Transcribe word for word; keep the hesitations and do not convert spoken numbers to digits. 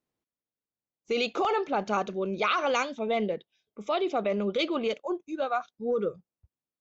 Silikonimplantate wurden jahrelang verwendet, bevor die Verwendung reguliert und überwacht wurde.